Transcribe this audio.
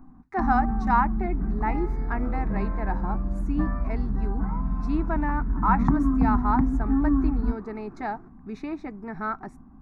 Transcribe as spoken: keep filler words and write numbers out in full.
एकः chartered life under रैटरः C L you जीवन आश्वस्त्याः सम्पत्तिनियोजने च विशेषज्ञः अस्ति।